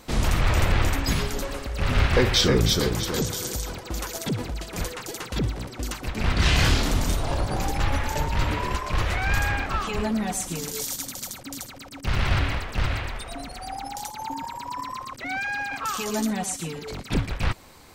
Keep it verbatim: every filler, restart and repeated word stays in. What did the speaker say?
Excellent. Excellent. Human rescue. Human rescued.